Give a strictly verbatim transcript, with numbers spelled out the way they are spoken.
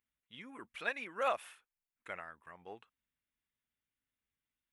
You were plenty rough, Gunnar grumbled.